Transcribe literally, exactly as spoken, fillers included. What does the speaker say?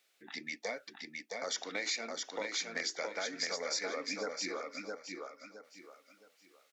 Intimitat, intimitat, es coneixen, es coneixen més detalls de la seva vida privada, vida privada, vida privada.